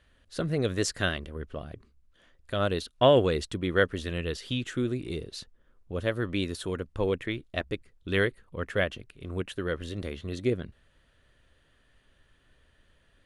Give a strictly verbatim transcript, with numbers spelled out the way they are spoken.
"Something of this kind," I replied. "God is always to be represented as he truly is, whatever be the sort of poetry, epic, lyric, or tragic, in which the representation is given."